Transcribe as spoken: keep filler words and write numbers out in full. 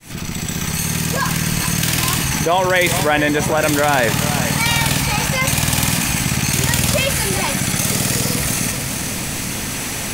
Don't race, Brendan. Just let him drive.